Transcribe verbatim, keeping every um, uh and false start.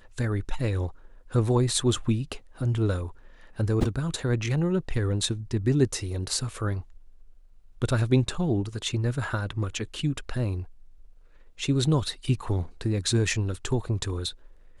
very pale. Her voice was weak and low, and there was about her a general appearance of debility and suffering. But I have been told that she never had much acute pain. She was not equal to the exertion of talking to us.